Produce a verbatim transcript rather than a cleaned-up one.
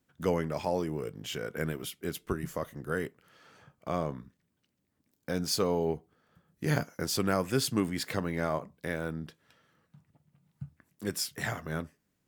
going to Hollywood and shit. And it was, it's pretty fucking great. Um, and so, yeah. And so now this movie's coming out and it's, yeah, man,